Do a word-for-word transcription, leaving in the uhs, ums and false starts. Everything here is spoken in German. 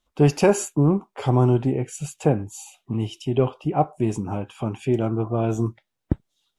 Durch Testen kann man nur die Existenz, nicht jedoch die Abwesenheit von Fehlern beweisen.